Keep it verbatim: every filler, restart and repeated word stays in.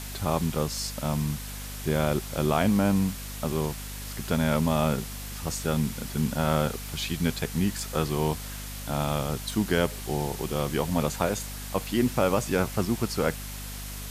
haben, dass ähm, der Lineman, also es gibt dann ja immer, du hast ja den, äh, verschiedene Techniques, also äh, Two-Gap o- oder wie auch immer das heißt. Auf jeden Fall, was ich ja versuche zu